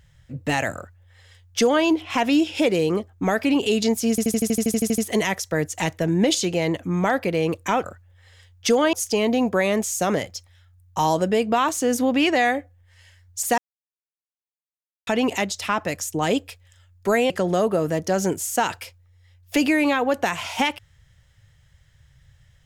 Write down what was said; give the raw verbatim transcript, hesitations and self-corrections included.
better. Join heavy-hitting marketing agencies and experts at the Michigan Marketing Outdoor. Join Standing Brand Summit. All the big bosses will be there. Seven cutting-edge topics like brand a logo that doesn't suck, figuring out what the heck